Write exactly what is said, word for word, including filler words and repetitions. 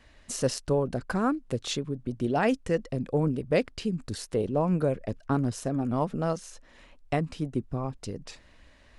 Seth told Akan that she would be delighted and only begged him to stay longer at Anna Semyonovna's, and he departed.